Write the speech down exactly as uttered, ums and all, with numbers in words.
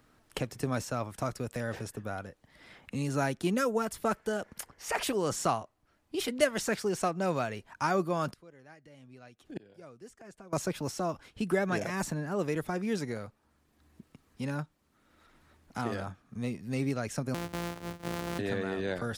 Kept it to myself. I've talked to a therapist about it. And he's like, you know what's fucked up? Sexual assault. You should never sexually assault nobody. I would go on Twitter that day and be like, yeah. yo, this guy's talking about sexual assault. He grabbed my yeah. ass in an elevator five years ago. You know? I don't yeah. know. Maybe, maybe like something like yeah, yeah, yeah.